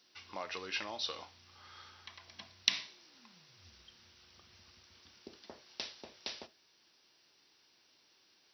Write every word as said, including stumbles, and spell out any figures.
modulation also.